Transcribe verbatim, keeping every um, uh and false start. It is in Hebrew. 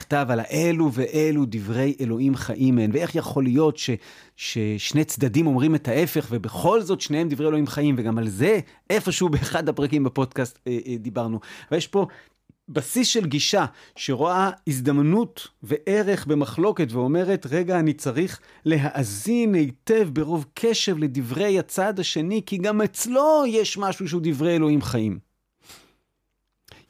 כתב על האלו ואלו דברי אלוהים חיים הן, ואיך יכול להיות ש, ששני צדדים אומרים את ההפך, ובכל זאת שניהם דברי אלוהים חיים, וגם על זה איפשהו באחד הפרקים בפודקאסט אה, אה, דיברנו. ויש פה בסיס של גישה שרואה הזדמנות וערך במחלוקת, ואומרת, רגע, אני צריך להאזין היטב ברוב קשב לדברי הצד השני, כי גם אצלו יש משהו שהוא דברי אלוהים חיים.